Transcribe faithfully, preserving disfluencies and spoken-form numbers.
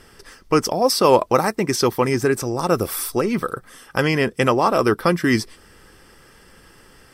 But it's also, what I think is so funny is that it's a lot of the flavor. I mean, in, in a lot of other countries,